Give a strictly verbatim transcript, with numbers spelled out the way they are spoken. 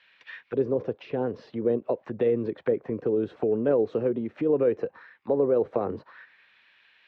There is not a chance. You went up to Dens expecting to lose four nil, so how do you feel about it? Motherwell fans,